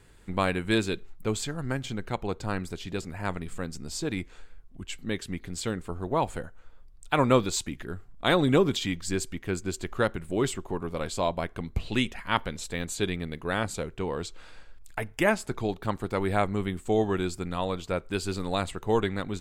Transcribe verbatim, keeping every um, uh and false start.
by to visit, though Sarah mentioned a couple of times that she doesn't have any friends in the city, which makes me concerned for her welfare. I don't know this speaker. I only know that she exists because this decrepit voice recorder that I saw by complete happenstance sitting in the grass outdoors. I guess the cold comfort that we have moving forward is the knowledge that this isn't the last recording that was